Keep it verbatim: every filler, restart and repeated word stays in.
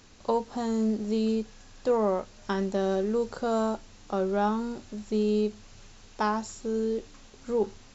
open the door and look around the bathroom.